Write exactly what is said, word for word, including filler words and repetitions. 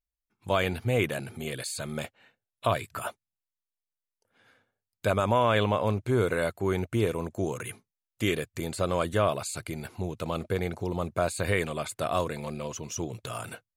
Vain meidän mielessämme aika. Tämä maailma on pyöreä kuin pierun kuori. Tiedettiin sanoa Jaalassakin muutaman peninkulman päässä Heinolasta auringonnousun suuntaan.